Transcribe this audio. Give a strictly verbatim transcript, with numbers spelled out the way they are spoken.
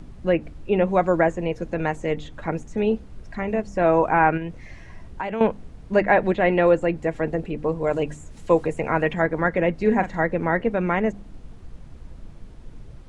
like, you know, whoever resonates with the message comes to me, kind of. So um, I don't, like, I, which I know is, like, different than people who are, like, focusing on their target market. I do have target market, but mine is